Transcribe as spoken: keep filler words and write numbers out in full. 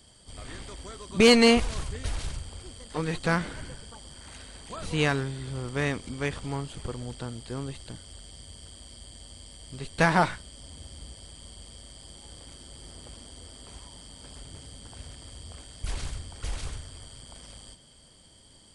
Viene. ¿Dónde está? Sí, al Vegmon supermutante. ¿Dónde está? ¿Dónde está?